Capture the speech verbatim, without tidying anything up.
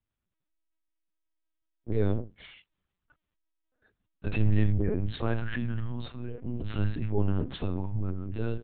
Ja. Seitdem leben wir in zwei verschiedenen Haushalten. Das heißt, ich wohne halt zwei Wochen bei meinem Dad